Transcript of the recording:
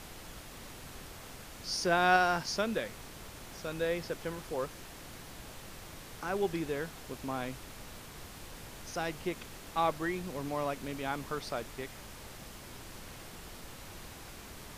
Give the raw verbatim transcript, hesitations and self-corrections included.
Uh, Sunday, Sunday, September fourth, I will be there with my sidekick Aubrey, or more like maybe I'm her sidekick.